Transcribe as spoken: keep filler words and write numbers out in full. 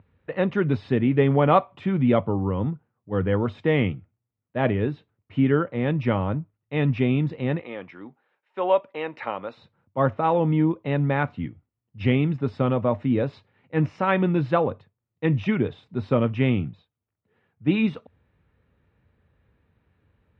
entered the city, they went up to the upper room where they were staying. That is, Peter and John, and James and Andrew, Philip and Thomas, Bartholomew and Matthew, James the son of Alphaeus, and Simon the Zealot, and Judas the son of James. These